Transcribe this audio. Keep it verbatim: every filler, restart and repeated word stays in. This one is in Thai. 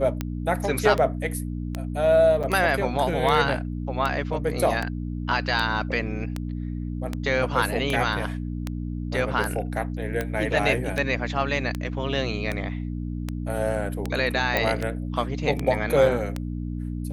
แบบนักท่องเที่ยวแบบเอ็กซ์เออแบบไม่ไม่ผมมองผมว่าผมว่าไอ้พวกนี้อาจจะเป็นเจอผ่านไอ้นี่มาเจอผ่านโฟกัสในเรื่องในอินเทอร์เน็ตอินเทอร์เน็ตเขาชอบเล่นอ่ะไอ้พวกเรื่องอย่างนี้กันไงเออถูกก็เลยได้ความคิดเห็นอย่างนั้นมา